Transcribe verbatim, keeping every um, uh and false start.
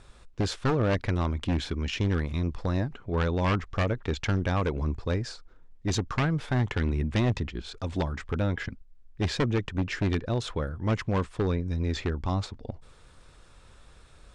This fuller economic use of machinery and plant, where a large product is turned out at one place, is a prime factor in the advantages of large production, a subject to be treated elsewhere much more fully than is here possible.